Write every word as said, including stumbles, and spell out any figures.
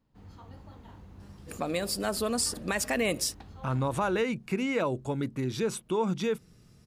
Equipamentos nas zonas mais carentes. A nova lei cria o Comitê Gestor de